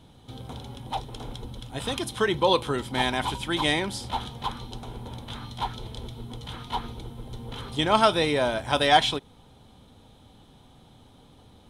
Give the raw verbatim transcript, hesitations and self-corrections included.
I think it's pretty bulletproof, man, after three games. You know how they, uh, how they actually...